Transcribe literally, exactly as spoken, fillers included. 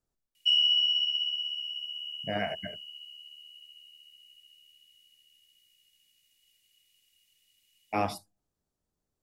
Eh, basta.